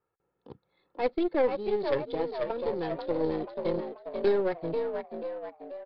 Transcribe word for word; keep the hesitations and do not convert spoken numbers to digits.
I think our views are just fundamentally irreconcilable.